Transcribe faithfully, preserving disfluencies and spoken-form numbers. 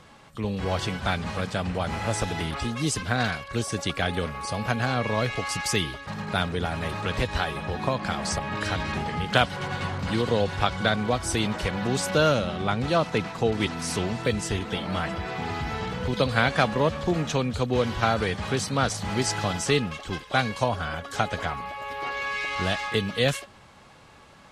กรุงวอชิงตันประจำวันพฤหัสบดีที่ยี่สิบห้าพฤศจิกายนสองพันห้าร้อยหกสิบสี่ตามเวลาในประเทศไทยหัวข้อข่าวสำคัญดังนี้ครับยุโรปผลักดันวัคซีนเข็มบูสเตอร์หลังยอดติดโควิดสูงเป็นสถิติใหม่ผู้ต้องหาขับรถพุ่งชนขบวนพาเหรดคริสต์มาสวิสคอนซินถูกตั้งข้อหาฆาตกรรมและ เอ็น เอฟ